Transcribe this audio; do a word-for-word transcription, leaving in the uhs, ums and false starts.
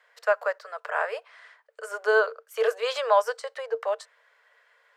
в това, което направи, за да си раздвижи мозъчето и да почне